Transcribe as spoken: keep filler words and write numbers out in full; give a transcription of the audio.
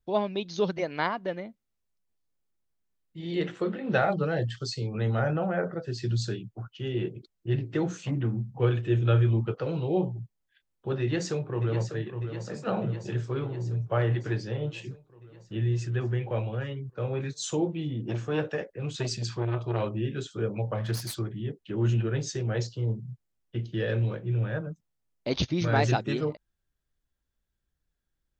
forma meio desordenada, né? E ele foi blindado, né? Tipo assim, o Neymar não era para ter sido isso aí, porque ele ter o filho, igual ele teve o Davi Luca, tão novo, poderia ser um problema para ele. Mas não, ele foi um pai ali presente, ele se deu bem com a mãe, então ele soube, ele foi até, eu não sei se isso foi natural dele ou se foi uma parte de assessoria, porque hoje em dia eu nem sei mais quem, o que que é não é- e não é, né? É difícil demais Mas ele teve, saber.